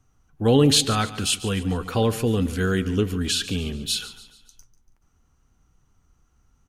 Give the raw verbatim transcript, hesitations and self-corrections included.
Rolling stock displayed more colorful and varied livery schemes.